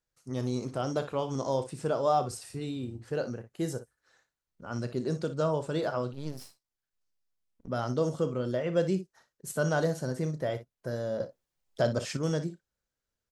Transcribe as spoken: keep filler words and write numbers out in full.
يعني انت عندك رغم ان اه في فرق واقعة، بس في فرق مركزة. عندك الانتر ده هو فريق عواجيز، بقى عندهم خبرة اللعيبة دي. استنى عليها سنتين بتاعت آه، بتاعت برشلونة دي.